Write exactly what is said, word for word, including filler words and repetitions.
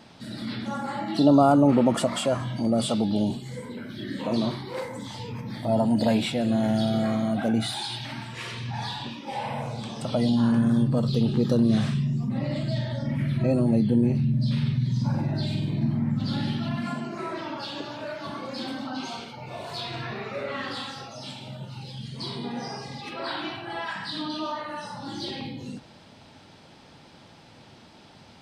tinamaan nung bumagsak siya mula sa bubong. Ano? Parang dry siya na galis. Saka yung parteng kwitan niya. Ayun, may dumi.